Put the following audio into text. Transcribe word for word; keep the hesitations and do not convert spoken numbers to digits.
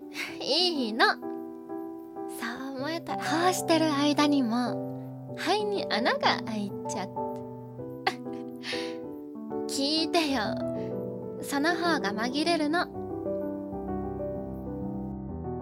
いいの。そう思えたら、こうしてる間にも肺に穴が開いちゃって聞いてよ、その方が紛れるの。